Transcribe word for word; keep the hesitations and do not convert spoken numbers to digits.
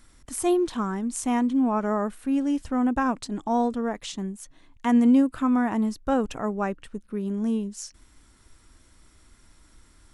At the same time, sand and water are freely thrown about in all directions, and the newcomer and his boat are wiped with green leaves.